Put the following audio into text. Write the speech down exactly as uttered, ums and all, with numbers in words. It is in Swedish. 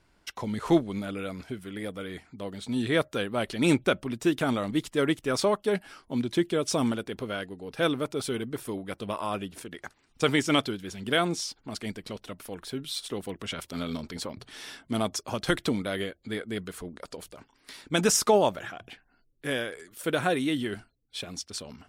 kommission eller en huvudledare i Dagens Nyheter. Verkligen inte. Politik handlar om viktiga och riktiga saker. Om du tycker att samhället är på väg att gå åt helvete så är det befogat att vara arg för det. Sen finns det naturligtvis en gräns. Man ska inte klottra på folks hus, slå folk på käften eller någonting sånt. Men att ha ett högt tonläge, det, det är befogat ofta. Men det skaver här. Eh, för det här är ju, känns det som,